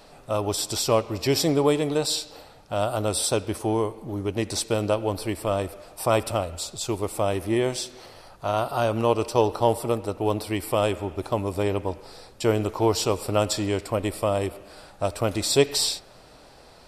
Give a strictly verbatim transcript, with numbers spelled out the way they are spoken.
uh, was to start reducing the waiting lists. Uh, and as I said before, we would need to spend that one three five five times. It's over five years. Uh, I am not at all confident that one three five will become available during the course of financial year twenty-five twenty-six.